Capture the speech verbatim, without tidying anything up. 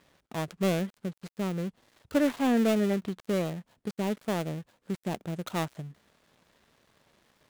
Aunt Mirth, when she saw me, put her hand on an empty chair beside father, who sat by the coffin.